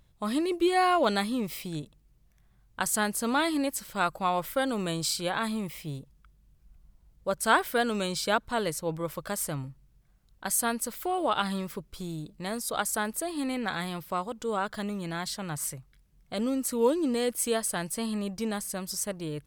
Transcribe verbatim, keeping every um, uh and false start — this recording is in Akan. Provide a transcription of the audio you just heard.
Ɔhene biara wɔ n'ahemfie. Asantemahene te faako a wɔfrɛ no Manhyia Ahemfie. Wɔtaa frɛ no Manhyia Palace wɔ Borɔfo kasa mu. Asantefoɔ wɔ ahemfo pii, nanso Asantehene na ahemfo ahodoɔ a aka no nyinaa hyɛ n'ase. Ɛno nti wɔn nyinaa tie Asantehene di n'asɛm so sɛdeɛ